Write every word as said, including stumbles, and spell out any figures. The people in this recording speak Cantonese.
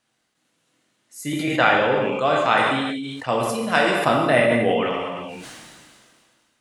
司機大佬唔該快啲，頭先喺粉嶺禾龍